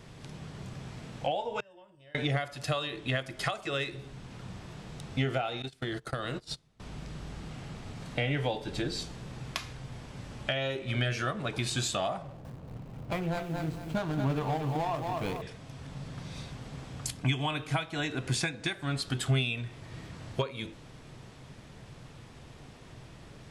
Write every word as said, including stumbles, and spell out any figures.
All the way along here, you have to tell you, you have to calculate your values for your currents and your voltages. And you measure them like you just saw. And you have to determine whether all the laws are good. You want to calculate the percent difference between what you